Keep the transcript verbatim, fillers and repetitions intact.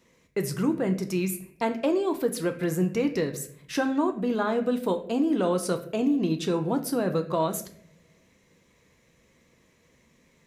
Its group entities and any of its representatives shall not be liable for any loss of any nature whatsoever caused